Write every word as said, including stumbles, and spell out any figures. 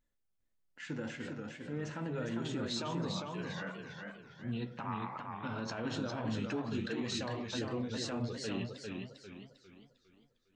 是的，是的，是的，是的，因为它那因为它那个游戏有个游戏有箱子嘛，就箱子嘛，是就是你打呃打游戏的话，每周可以得一个箱子，它有时候那个箱子可以